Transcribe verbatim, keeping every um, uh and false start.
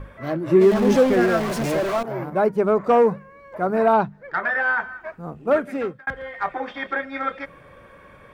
Že nemůžou jít na nám. Dajte velkou. Kamera. Kamera. No, vlci. A pouštěj první vlky.